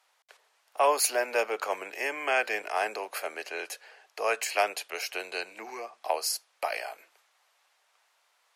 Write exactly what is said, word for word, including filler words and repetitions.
Ausländer bekommen immer den Eindruck vermittelt, Deutschland bestünde nur aus Bayern.